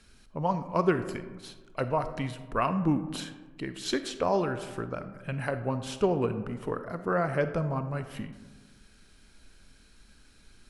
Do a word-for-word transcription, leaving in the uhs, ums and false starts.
Among other things, I bought these brown boots, gave six dollars for them, and had one stolen before ever I had them on my feet.